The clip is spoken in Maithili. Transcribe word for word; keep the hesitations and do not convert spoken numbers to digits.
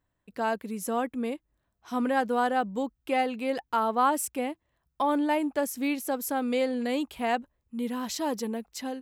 अमेरिकाक रिसॉर्टमे हमरा द्वारा बुक कएल गेल आवासकेँ ऑनलाइन तस्वीरसभसँ मेल नहि खायब निराशाजनक छल।